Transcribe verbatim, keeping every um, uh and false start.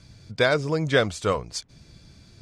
Dazzling Gemstones.